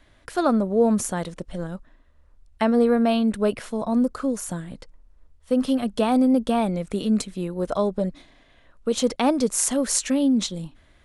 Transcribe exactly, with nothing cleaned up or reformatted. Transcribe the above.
Wakeful on the warm side of the pillow, Emily remained wakeful on the cool side, thinking again and again of the interview with Alban, which had ended so strangely.